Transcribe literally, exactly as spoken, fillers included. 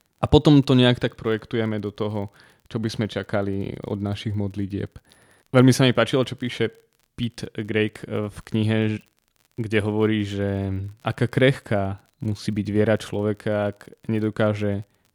A potom to nejak tak projektujeme do toho, čo by sme čakali od našich modlitieb. Veľmi sa mi páčilo, čo píše Pete Greig v knihe, kde hovorí, že aká krehká musí byť viera človeka, ak nedokáže